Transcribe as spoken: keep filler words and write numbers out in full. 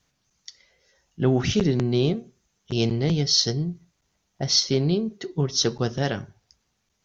Lewkil-nni yenna-asen ad as-tinint ur ttaggad ara.